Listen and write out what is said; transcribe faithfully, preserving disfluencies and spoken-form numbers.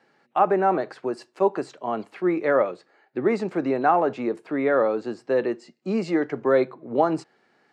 Abenomics was focused on three arrows. The reason for the analogy of three arrows is that it's easier to break one